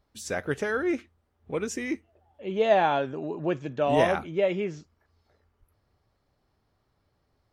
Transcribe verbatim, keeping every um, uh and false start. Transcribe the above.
secretary? What is he? Yeah, with the dog. Yeah, yeah he's...